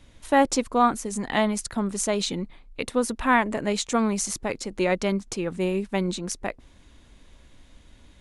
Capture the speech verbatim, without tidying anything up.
Furtive glances and earnest conversation, it was apparent that they strongly suspected the identity of the avenging spectre.